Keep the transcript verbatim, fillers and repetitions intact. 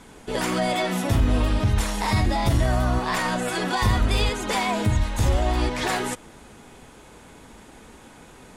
You're waiting for me, and I know I'll survive these days till you come.